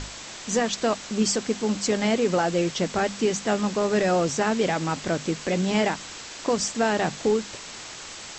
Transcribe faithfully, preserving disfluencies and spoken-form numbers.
Zašto visoki funkcioneri vladajuće partije stalno govore o zavirama protiv premijera? Ko stvara kult?